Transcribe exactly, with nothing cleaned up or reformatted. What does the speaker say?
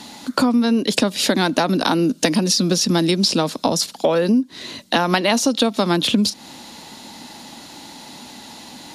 gekommen bin. Ich glaube, ich fange damit an, dann kann ich so ein bisschen meinen Lebenslauf ausrollen. Äh, mein erster Job war mein schlimmster